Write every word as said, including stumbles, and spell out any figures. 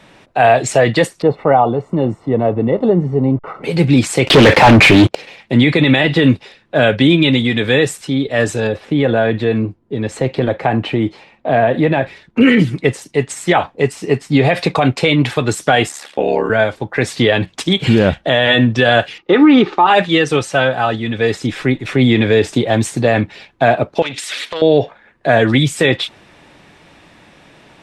Uh, so just, just for our listeners, you know, the Netherlands is an incredibly secular country. And you can imagine uh, being in a university as a theologian in a secular country. Uh, you know, it's, it's, yeah, it's, it's, you have to contend for the space for, uh, for Christianity. Yeah. And, uh, every five years or so, our university, Free, Free University Amsterdam, uh, appoints four, uh, research